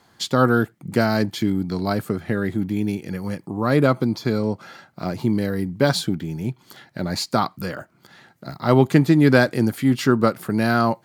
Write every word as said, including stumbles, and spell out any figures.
starter guide to the life of Harry Houdini, and it went right up until uh, he married Bess Houdini, and I stopped there. Uh, I will continue that in the future, but for now,